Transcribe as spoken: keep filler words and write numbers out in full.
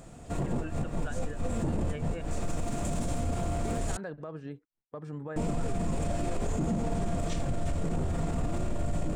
لسه بتاع كده زي ايه؟ انت عندك بابجي بابجي موبايل